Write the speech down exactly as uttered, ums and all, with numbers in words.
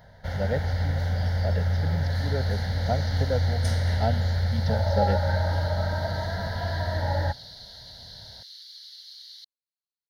Saretzky war der Zwillingsbruder des Gesangspädagogen Hans-Dieter Saretzky.